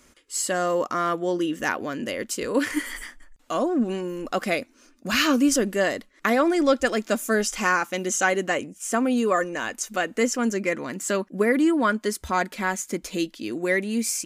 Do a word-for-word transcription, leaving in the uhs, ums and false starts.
So uh, we'll leave that one there too. Oh, okay. Wow, these are good. I only looked at like the first half and decided that some of you are nuts, but this one's a good one. So where do you want this podcast to take you? Where do you see